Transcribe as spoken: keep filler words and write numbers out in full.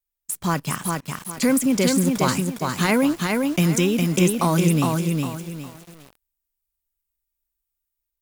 Podcast. Podcast. Terms and conditions, Terms and conditions apply. apply. Hiring, hiring, Indeed, Indeed is all you need. All you need.